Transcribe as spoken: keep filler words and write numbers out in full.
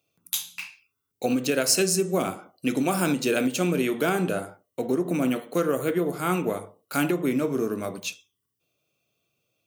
Omugyera Sezibwa nigumwe aha migyera mikye omuri Uganda ogurikumanywa kukorerwaho eby'obuhangwa kandi ogwine obururuma bukye.